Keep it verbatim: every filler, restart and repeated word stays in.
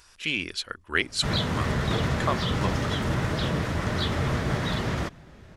She is our great sweet mother. Come, look.